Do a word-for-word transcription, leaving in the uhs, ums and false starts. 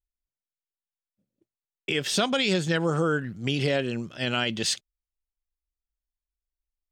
if somebody has never heard Meathead and, and I discuss